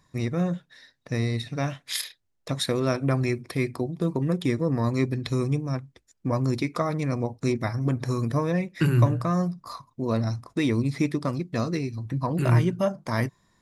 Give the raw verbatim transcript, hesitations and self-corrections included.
nghiệp á, thì sao ta, thật sự là đồng nghiệp thì cũng tôi cũng nói chuyện với mọi người bình thường, nhưng mà mọi người chỉ coi như là một người bạn bình thường thôi ấy, Ừ, không có gọi là ví dụ như khi tôi cần giúp đỡ thì cũng không có ai ừ, giúp hết, tại